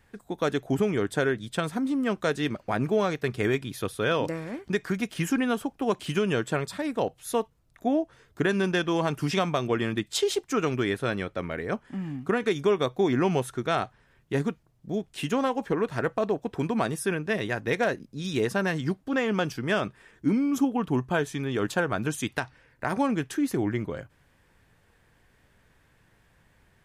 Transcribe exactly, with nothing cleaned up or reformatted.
그것까지 고속 열차를 이천삼십 년까지 완공하겠다는 계획이 있었어요. 네. 근데 그게 기술이나 속도가 기존 열차랑 차이가 없었고 그랬는데도 한 두 시간 반 걸리는데 칠십조 정도 예산이었단 말이에요. 음. 그러니까 이걸 갖고 일론 머스크가 야 이거 뭐 기존하고 별로 다를 바도 없고 돈도 많이 쓰는데 야 내가 이 예산의 한 육분의 일만 주면 음속을 돌파할 수 있는 열차를 만들 수 있다라고 하는 걸 트윗에 올린 거예요.